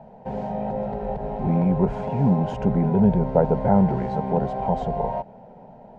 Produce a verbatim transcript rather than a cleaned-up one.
We refuse to be limited by the boundaries of what is possible.